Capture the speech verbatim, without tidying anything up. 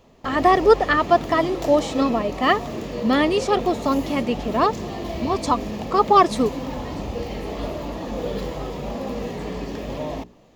आधारभूत आपतकालीन कोष नभएका मानिसहरूको सङ्ख्या देखेर म छक्क पर्छु।